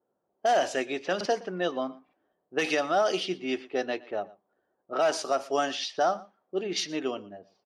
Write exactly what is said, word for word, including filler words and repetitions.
Ah tagi tamsalt-nniḍen d agama i k-id-yefkan akka ɣas ɣef wannect-a ur yecni Lwennas.